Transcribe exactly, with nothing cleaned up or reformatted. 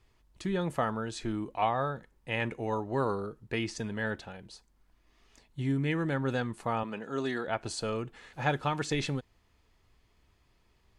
two young farmers who are and or were based in the Maritimes. You may remember them from an earlier episode. I had a conversation with